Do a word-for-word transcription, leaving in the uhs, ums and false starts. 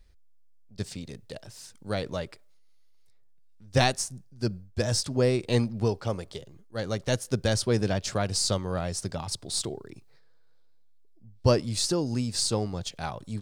defeated death, right? Like, that's the best way, and will come again, right? Like, that's the best way that I try to summarize the gospel story. But you still leave so much out. You